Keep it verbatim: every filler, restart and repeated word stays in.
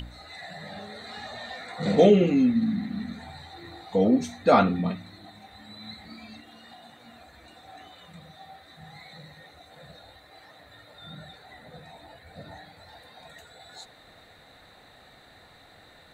Boom! Goes Dynamite.